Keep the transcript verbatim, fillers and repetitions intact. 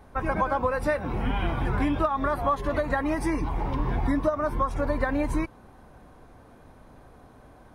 একটা কথা বলেছেন, কিন্তু আমরা স্পষ্টতই জানিয়েছি কিন্তু আমরা স্পষ্টতই জানিয়েছি